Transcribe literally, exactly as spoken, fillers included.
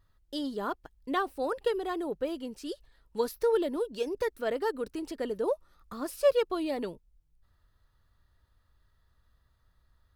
ఈ యాప్ నా ఫోన్ కెమెరాను ఉపయోగించి వస్తువులను ఎంత త్వరగా గుర్తించగలదో ఆశ్చర్యపోయాను.